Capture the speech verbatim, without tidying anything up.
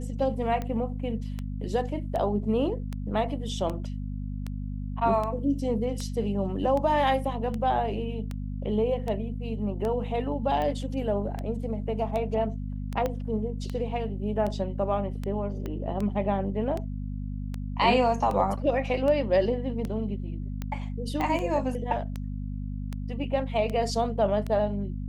بس تاخدي معاكي ممكن جاكيت او اتنين معاكي في الشنطة، اه وتبتدي تنزلي تشتريهم. لو بقى عايزة حاجات بقى ايه اللي هي خريفي ان الجو حلو بقى، شوفي لو انت محتاجة حاجة، عايزة تنزلي تشتري حاجة جديدة، عشان طبعا الصور اهم حاجة عندنا. ان ايوه طبعا. الصور حلوة يبقى لازم هدوم جديدة. وشوفي ايوه بقى بالظبط. كده، شوفي كام حاجة، شنطة مثلا